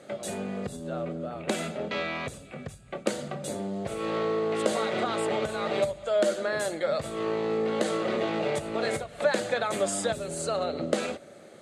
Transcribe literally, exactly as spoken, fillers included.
No doubt about it. It's quite possible that I'm your third man, girl. But it's the fact that I'm the seventh son.